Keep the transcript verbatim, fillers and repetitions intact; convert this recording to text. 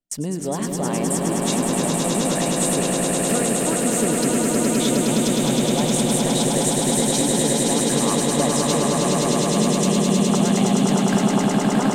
Smooth laugh lines with For important safety information, identify the licensed specialist at intuitive dot com. That's